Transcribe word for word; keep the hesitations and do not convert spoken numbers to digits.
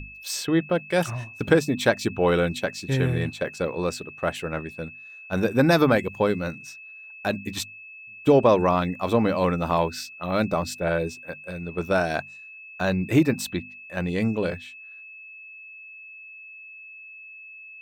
sweep, I guess. Oh. The person who checks your boiler and checks your chimney yeah. and checks out all the sort of pressure and everything. And they, they never make appointments. And it just, doorbell rang. I was on my own in the house. I went downstairs and they were there. And he didn't speak any English.